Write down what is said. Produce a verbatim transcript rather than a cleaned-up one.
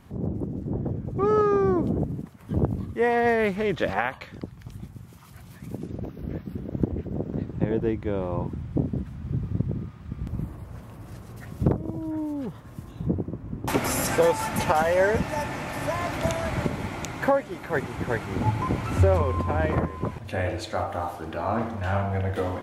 Woo! Yay! Hey, Jack. There they go. Woo. So tired. Corky, Corky, Corky. So tired. Okay, I just dropped off the dog. Now I'm gonna go